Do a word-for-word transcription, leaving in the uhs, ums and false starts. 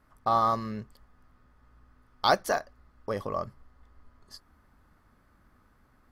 Um, I'd say, wait, hold on.